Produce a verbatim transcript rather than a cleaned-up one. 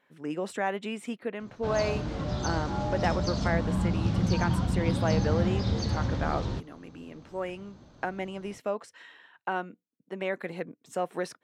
legal strategies he could employ, um, but that would require the city to take on some serious liability. When we talk about, you know, maybe employing uh, many of these folks. Um, the mayor could himself risk